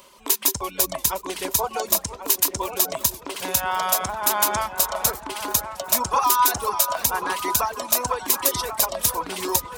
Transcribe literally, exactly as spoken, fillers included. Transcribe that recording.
Follow me, I go there, follow you, follow me. Yeah. You bad, and I dey bad the way you dey shake hands for me, oh.